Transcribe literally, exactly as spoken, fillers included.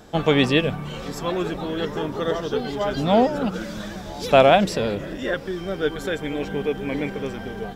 Мы победили. И с Володей Полуляковым хорошо так получается? Ну, стараемся. И надо описать немножко вот этот момент, когда забил гол.